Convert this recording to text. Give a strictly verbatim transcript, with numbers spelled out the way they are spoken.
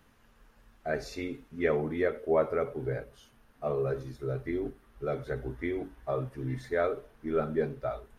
Així hi hauria quatre poders: el legislatiu, l'executiu, el judicial i l'ambiental.